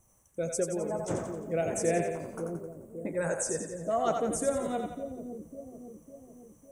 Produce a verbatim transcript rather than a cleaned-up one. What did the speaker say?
Grazie a voi. Grazie. Eh. Grazie. No, attenzione a una...